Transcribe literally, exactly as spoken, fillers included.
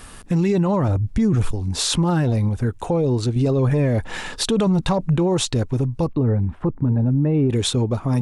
and Leonora, beautiful and smiling with her coils of yellow hair, stood on the top doorstep with a butler and footman and a maid or so behind